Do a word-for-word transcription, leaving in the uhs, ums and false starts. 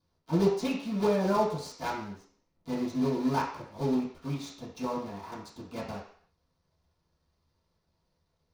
I will take you where an altar stands. There is no lack of holy priests to join their hands together.